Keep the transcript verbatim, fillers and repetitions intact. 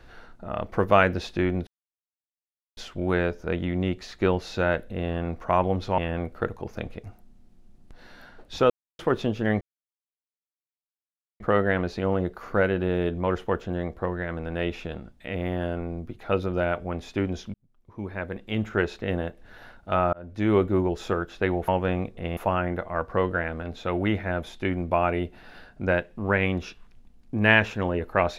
uh, provide the students with a unique skill set in problem solving and critical thinking. So the Motorsports Engineering program is the only accredited motorsports engineering program in the nation, and because of that, when students who have an interest in it uh, do a Google search, they will solving and find our program. And so we have student body that range nationally across